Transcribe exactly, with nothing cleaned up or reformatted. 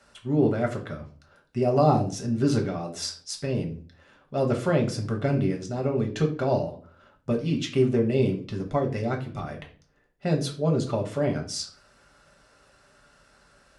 ruled Africa, the Alans and Visigoths Spain, while the Franks and Burgundians not only took Gaul, but each gave their name to the part they occupied. Hence, one is called France.